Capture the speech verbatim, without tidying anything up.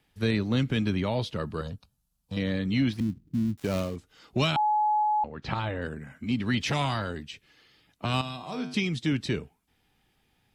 they limp into the All-Star break and use the of, well, we're tired, need to recharge. Uh, other teams do too.